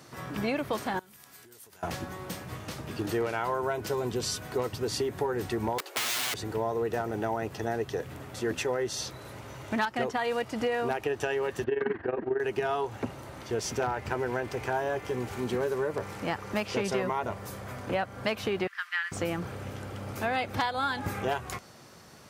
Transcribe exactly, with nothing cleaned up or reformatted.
Beautiful town. Beautiful town. You can do an hour rental and just go up to the seaport or do multiple hours and go all the way down to Noank, Connecticut. It's your choice. We're not going to tell you what to do. We're not going to tell you what to do, go, where to go. Just uh, come and rent a kayak and enjoy the river. Yeah, make sure That's you do. That's our motto. Yep, make sure you do come down and see him. All right, paddle on. Yeah.